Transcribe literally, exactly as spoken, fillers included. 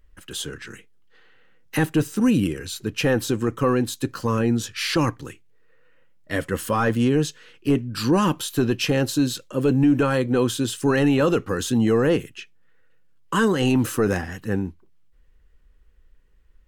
after surgery. After three years, the chance of recurrence declines sharply. After five years, it drops to the chances of a new diagnosis for any other person your age. I'll aim for that, and